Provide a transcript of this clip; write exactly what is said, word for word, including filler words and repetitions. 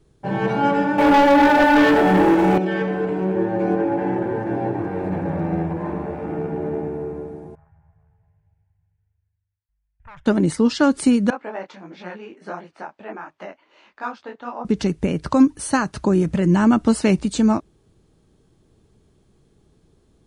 Poštovani slušaoci, dobro večer vam želi Zorica Premate. Kao što je to običaj petkom, sat koji je pred nama posvetit ćemo